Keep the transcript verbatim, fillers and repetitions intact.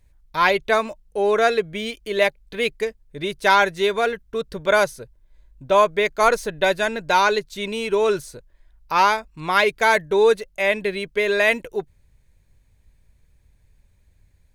item oral B electric rechargeable toothbrush, द bakers dozen दालचीनी roles आ Mikados ain't repellent उपाय